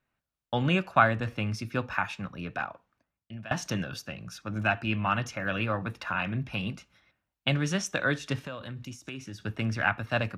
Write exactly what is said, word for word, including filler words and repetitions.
Only acquire the things you feel passionately about. Invest in those things, whether that be monetarily or with time and paint, and resist the urge to fill empty spaces with things you're apathetic